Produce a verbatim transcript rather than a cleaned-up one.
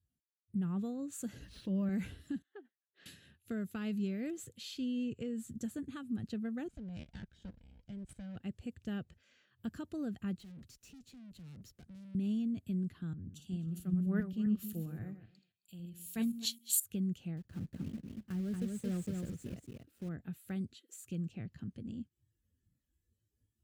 novels for for five years, she is doesn't have much of a resume, actually. And so I picked up a couple of adjunct teaching jobs, but my main income came from working for a French skincare company. I was a sales associate for a French skincare company.